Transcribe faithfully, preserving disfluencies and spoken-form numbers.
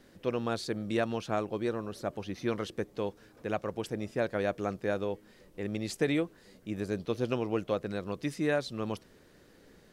Autónomas enviamos al Gobierno nuestra posición respecto de la propuesta inicial que había planteado el Ministerio y desde entonces no hemos vuelto a tener noticias, no hemos